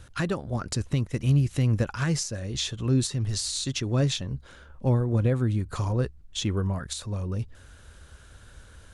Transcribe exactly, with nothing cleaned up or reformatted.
I don't want to think that anything that I say should lose him his situation, or whatever you call it, she remarked slowly.